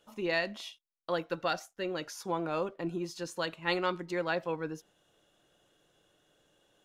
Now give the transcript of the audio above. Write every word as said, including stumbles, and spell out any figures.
the edge, like the bus thing like swung out, and he's just like hanging on for dear life over this